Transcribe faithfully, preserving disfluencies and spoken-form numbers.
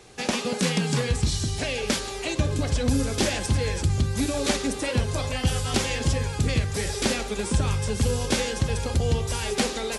Hey, ain't no question who the best is. You don't like it, stay the fuck out of my mansion. Pimpin', down to the socks, it's all business. The all night working like